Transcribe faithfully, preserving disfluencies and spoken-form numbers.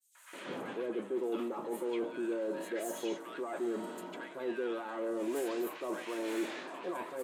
They had the big old knuckle going through the, the actual strut, and you're trying to get it out of the lower and the subframe, and all kinds